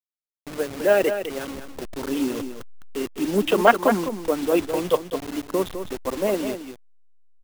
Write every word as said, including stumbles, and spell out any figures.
irregulares que han ocurrido, eh, y mucho más con, cuando hay fondos públicos de por medio.